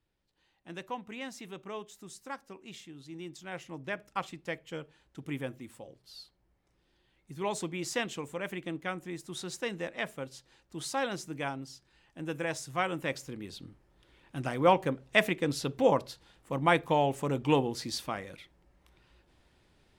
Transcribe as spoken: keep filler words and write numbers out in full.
and a comprehensive approach to structural issues in the international debt architecture to prevent defaults. It will also be essential for African countries to sustain their efforts to silence the guns and address violent extremism. And I welcome African support for my call for a global ceasefire.